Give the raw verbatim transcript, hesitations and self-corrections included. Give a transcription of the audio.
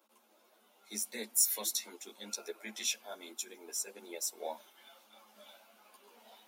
His debts forced him to enter the British Army during the Seven Years' War.